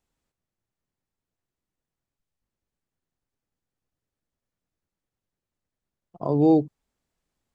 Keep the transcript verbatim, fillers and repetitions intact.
और वो